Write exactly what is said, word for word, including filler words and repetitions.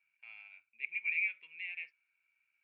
हाँ, देखनी पड़ेगी अब तुमने यार ऐस